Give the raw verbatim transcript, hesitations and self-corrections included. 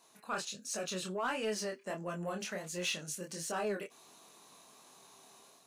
questions such as why is it that when one transitions, the desired